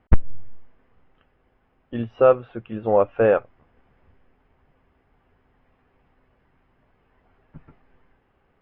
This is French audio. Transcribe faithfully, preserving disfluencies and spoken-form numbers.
Ils savent ce qu'ils ont à faire.